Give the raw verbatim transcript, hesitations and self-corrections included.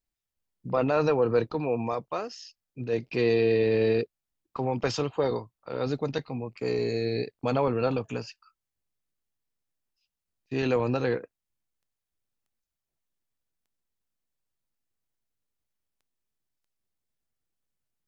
Van a devolver como mapas de que, como empezó el juego, haz de cuenta como que van a volver a lo clásico. Sí, le van a reg-